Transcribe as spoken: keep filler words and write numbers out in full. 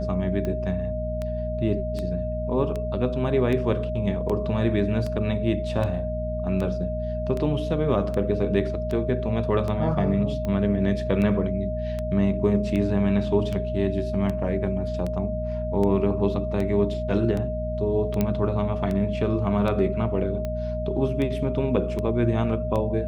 समय भी देते हैं, तो ये चीज़ है। और अगर तुम्हारी वाइफ वर्किंग है और तुम्हारी बिजनेस करने की इच्छा है अंदर से, तो तुम उससे भी बात करके सक, देख सकते हो कि तुम्हें थोड़ा सा हाँ, फाइनेंस हाँ, हमारे मैनेज करने पड़ेंगे। मैं कोई चीज़ है मैंने सोच रखी है जिससे मैं ट्राई करना चाहता हूँ और हो सकता है कि वो चल जाए, तो तुम्हें थोड़ा सा हमें फाइनेंशियल हमारा देखना पड़ेगा। तो उस बीच में तुम बच्चों का भी ध्यान रख पाओगे